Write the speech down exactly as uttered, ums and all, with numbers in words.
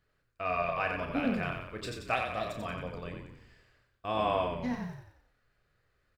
uh, item on that account, which is that that's mind-boggling. Um, Yeah.